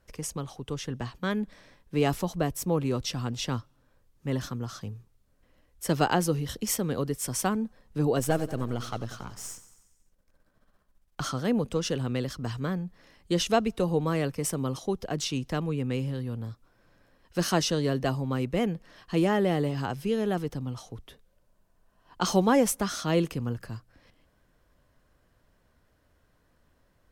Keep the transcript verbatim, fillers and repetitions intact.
כס מלכותו של בהמן, ויהפוך בעצמו להיות שהנשה, מלך המלכים. צוואה זו הכעיסה מאוד את ששן, והוא עזב את הממלכה בכעס. אחרי מותו של המלך בהמן, ישבה ביתו הומאי על כס המלכות עד שיתמו ימי הריונה. וכאשר ילדה הומאי בן, היה עליה להעביר אליו את המלכות. אך הומאי עשתה חיל כמלכה.